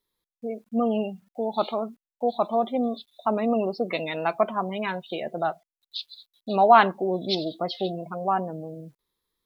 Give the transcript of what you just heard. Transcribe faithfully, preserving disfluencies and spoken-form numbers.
เฮ้ย มึง กูขอโทษ กูขอโทษที่ ทำให้มึงรู้สึกอย่างงั้น แล้วก็ทำให้งานเสีย แต่แบบ เมื่อวานกูอยู่ประชุมทั้งวันน่ะมึง